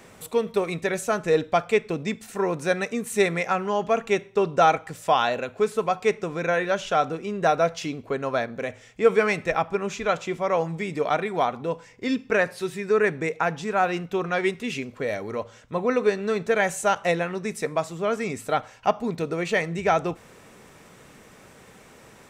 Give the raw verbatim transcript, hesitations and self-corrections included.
Sconto interessante del pacchetto Deep Frozen insieme al nuovo pacchetto Dark Fire. Questo pacchetto verrà rilasciato in data cinque novembre. Io ovviamente appena uscirà ci farò un video al riguardo. Il prezzo si dovrebbe aggirare intorno ai venticinque euro, ma quello che noi interessa è la notizia in basso sulla sinistra, appunto, dove c'è indicato